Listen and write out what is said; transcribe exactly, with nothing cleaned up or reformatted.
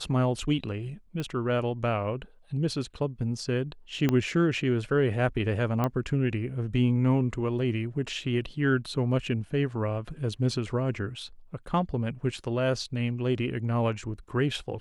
smiled sweetly. Mister Rattle bowed, and Missus Clubman said she was sure she was very happy to have an opportunity of being known to a lady which she adhered so much in favor of as Missus Rogers, a compliment which the last-named lady acknowledged with graceful